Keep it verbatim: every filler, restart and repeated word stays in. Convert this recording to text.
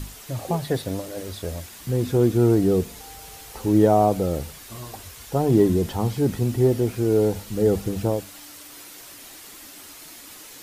那画些什么那个时候？那时候就是有涂鸦的，当然也也尝试拼贴，就是没有焚烧。